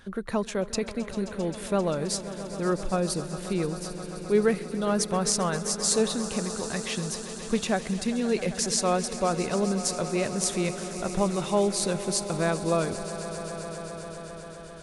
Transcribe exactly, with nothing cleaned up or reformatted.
Agriculture are technically called fellows, the repose of the fields. We recognise by science certain chemical actions which are continually exercised by the elements of the atmosphere upon the whole surface of our globe.